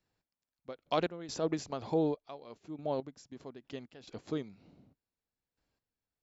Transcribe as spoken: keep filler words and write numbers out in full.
But ordinary Saudis must hold out a few more weeks before they can catch a film.